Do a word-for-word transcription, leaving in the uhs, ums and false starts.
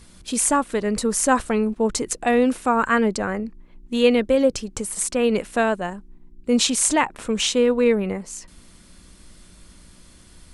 She suffered until suffering brought its own fire anodyne, the inability to sustain it further. Then she slept from sheer weariness.